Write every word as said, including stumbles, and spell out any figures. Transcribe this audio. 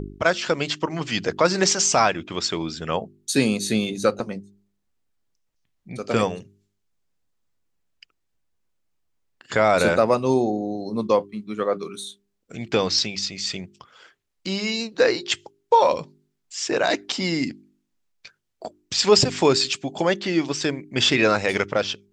praticamente promovido. É quase necessário que você use, não? Sim, sim, exatamente. Exatamente. Então, Você cara, estava no, no doping dos jogadores. então, sim, sim, sim. E daí, tipo, pô, será que se você fosse, tipo, como é que você mexeria na regra pra